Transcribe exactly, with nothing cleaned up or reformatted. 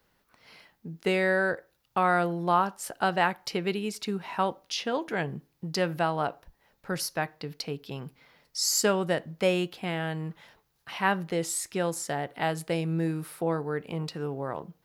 There are lots of activities to help children develop perspective taking so that they can have this skill set as they move forward into the world.